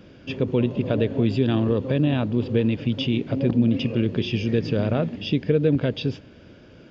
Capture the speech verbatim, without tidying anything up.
și că politica de coeziune a Uniunii Europene a adus beneficii atât municipiului cât și județului Arad și credem că acest